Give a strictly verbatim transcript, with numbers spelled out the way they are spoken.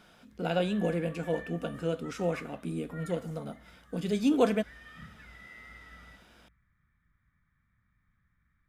来到英国这边之后，读本科、读硕士啊，毕业、工作等等的，我觉得英国这边